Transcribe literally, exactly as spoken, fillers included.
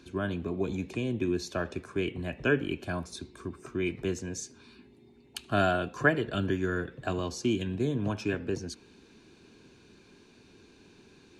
is running. But what you can do is start to create net thirty accounts to cr create business uh, credit under your L L C. And then once you have business